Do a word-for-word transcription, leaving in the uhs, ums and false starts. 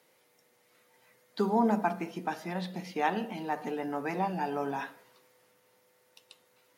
Tuvo una participación especial en la telenovela La Lola.